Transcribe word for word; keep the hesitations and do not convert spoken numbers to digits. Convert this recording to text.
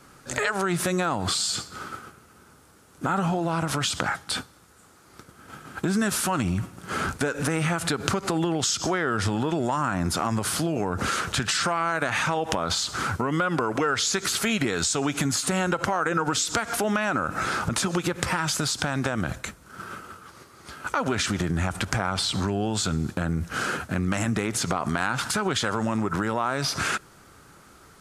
everything else, not a whole lot of respect. Isn't it funny that they have to put the little squares, the little lines on the floor to try to help us remember where six feet is so we can stand apart in a respectful manner until we get past this pandemic? I wish we didn't have to pass rules and, and, and mandates about masks. I wish everyone would realize